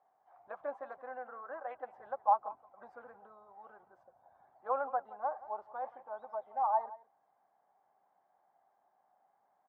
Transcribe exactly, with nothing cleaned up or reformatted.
Left hand சைடில் திருநெல்வேலூர், right hand சைடில் பாக்கம் அப்படின்னு சொல்லி ரெண்டு ஊர் இருக்குது சார். எவ்வளோன்னு பார்த்தீங்கன்னா ஒரு ஸ்கொயர் ஃபீட் வந்து பார்த்தீங்கன்னா ஆயிரத்தி